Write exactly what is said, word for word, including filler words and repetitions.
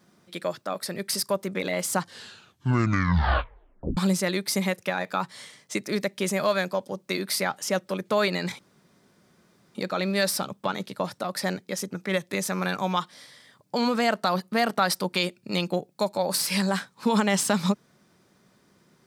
kohtauksen yksissä kotibileissä. Meni. Mä olin siellä yksin hetken aikaa. Sitten yhtäkkiä siinä oven koputti yksi ja sieltä tuli toinen, joka oli myös saanut paniikkikohtauksen. Ja sitten me pidettiin semmoinen oma, oma verta, vertaistuki niin kuin kokous siellä huoneessa.